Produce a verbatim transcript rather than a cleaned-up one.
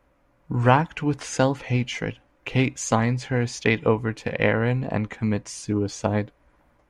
Racked with self-hatred, Kate signs her estate over to Aaron and commits suicide.